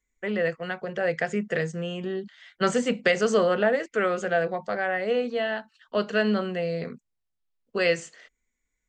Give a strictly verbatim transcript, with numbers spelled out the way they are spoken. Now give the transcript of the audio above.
y le dejó una cuenta de casi tres mil, no sé si pesos o dólares, pero se la dejó a pagar a ella. Otra en donde, pues